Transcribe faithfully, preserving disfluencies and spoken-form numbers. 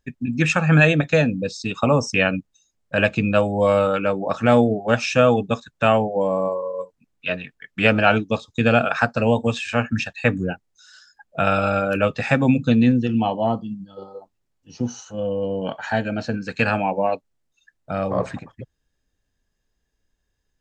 بتجيب شرح من اي مكان بس خلاص يعني. لكن لو لو اخلاقه وحشه والضغط بتاعه آه، يعني بيعمل عليك ضغط وكده، لا حتى لو هو كويس في الشرح مش هتحبه يعني. آه لو تحب ممكن ننزل مع بعض ن- نشوف آه حاجه مثلا نذاكرها مع بعض، آه وفي خلاص.